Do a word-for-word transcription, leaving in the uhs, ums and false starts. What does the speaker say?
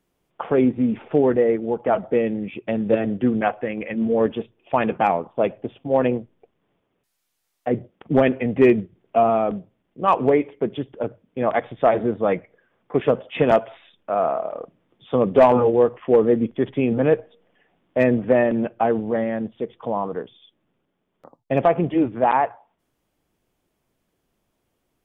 crazy four-day workout binge and then do nothing, and more just find a balance. Like this morning, I went and did uh, not weights, but just uh, you know exercises like push-ups, chin-ups, uh, some abdominal work for maybe fifteen minutes, and then I ran six kilometers. And if I can do that